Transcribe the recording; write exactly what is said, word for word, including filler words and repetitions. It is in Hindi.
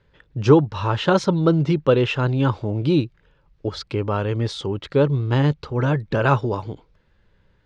जो भाषा संबंधी परेशानियाँ होंगी उसके बारे में सोच कर मैं थोड़ा डरा हुआ हूँ।